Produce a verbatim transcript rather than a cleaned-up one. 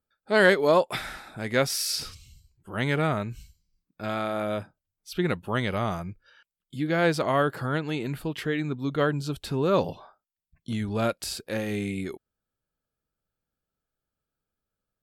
All right, well, I guess bring it on. Uh, speaking of bring it on, you guys are currently infiltrating the Blue Gardens of Talil. You let a